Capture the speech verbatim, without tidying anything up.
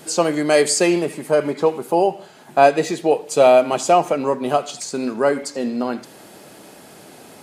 Some of you may have seen, if you've heard me talk before, uh, this is what uh, myself and Rodney Hutchinson wrote in nineteen